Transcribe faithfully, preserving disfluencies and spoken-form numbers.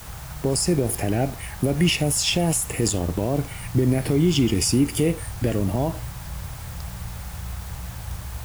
با سه داوطلب و بیش از شصت هزار بار به نتایجی رسید که در آنها